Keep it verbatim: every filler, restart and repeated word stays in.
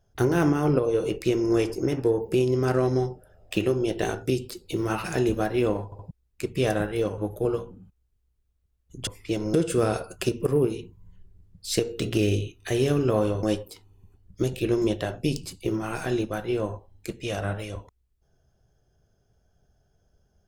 Ang'a ma oloyo i piem ng'wec me bor piny maromo kilomita abic i mwaka alip aryo ki pyeraryo kulu? Joshua Kiprui Cheptegei aye oloyo ng'wec me kilomita abic i mwaka alip aryo ki pyeraryo.